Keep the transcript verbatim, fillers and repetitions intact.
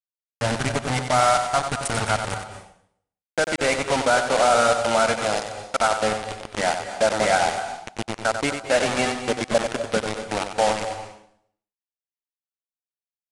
Dan berikut ini Pak Abdul selengkapnya. Kita tidak ingin membahas soal kemarin yang ramai ya dan ya, tapi kita ingin jadikan itu sebagai sebuah poin.